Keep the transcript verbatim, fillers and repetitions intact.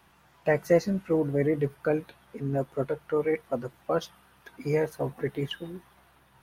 Taxation proved very difficult in the Protectorate for the first years of British rule.